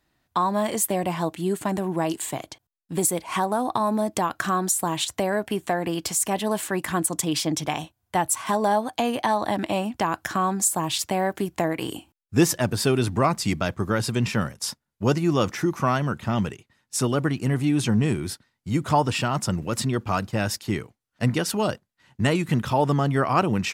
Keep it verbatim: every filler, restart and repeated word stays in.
Alma is there to help you find the right fit. Visit helloalma.com slash therapy thirty to schedule a free consultation today. That's helloalma.com slash therapy thirty. This episode is brought to you by Progressive Insurance. Whether you love true crime or comedy, celebrity interviews or news, you call the shots on what's in your podcast queue. And guess what? Now you can call them on your auto insurance